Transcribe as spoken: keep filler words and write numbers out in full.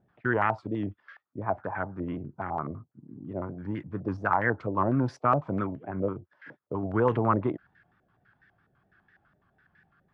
curiosity. You have to have the, um, you know, the, the desire to learn this stuff and the and the, the will to want to get